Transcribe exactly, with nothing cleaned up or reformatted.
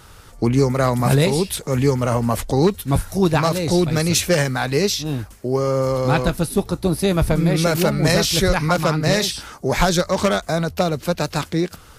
واليوم راهو مفقود. اليوم راهو مفقود مفقود علاش مفقود مانيش فاهم علاش. و... معناتها في السوق التونسيه ما فماش ما فماش ما فماش وحاجه اخرى انا طالب فتح تحقيق